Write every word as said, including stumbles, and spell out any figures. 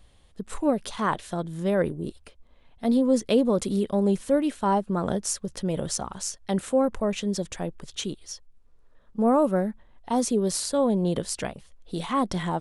The poor cat felt very weak, and he was able to eat only thirty-five mullets with tomato sauce and four portions of tripe with cheese. Moreover, as he was so in need of strength, he had to have